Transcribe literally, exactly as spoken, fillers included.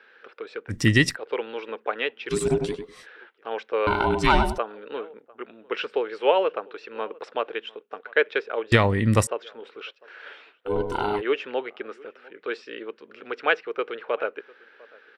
То есть это те дети, которым нужно понять через звуки. Потому что там, ну, большинство визуалы, там, то есть им надо посмотреть что-то там, какая-то часть аудиала, им достаточно услышать. Вот, и очень много кинестетов. И, то есть и вот для математики вот этого не хватает.